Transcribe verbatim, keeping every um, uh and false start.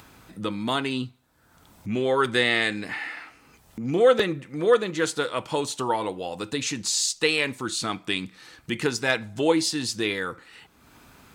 the money more than more than more than just a, a poster on a wall, that they should stand for something because that voice is there.